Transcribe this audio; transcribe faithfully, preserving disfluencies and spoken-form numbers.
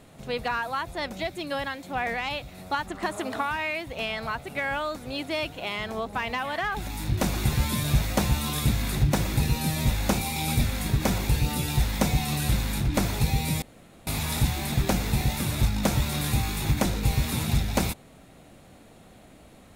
We've got lots of drifting going on to our right, lots of custom cars, and lots of girls, music, and we'll find out what else.